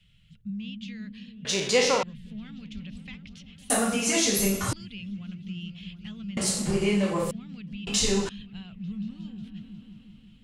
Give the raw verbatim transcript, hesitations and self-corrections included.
major judicial reform which would affect some of these issues, including one of the elements within the reform would be to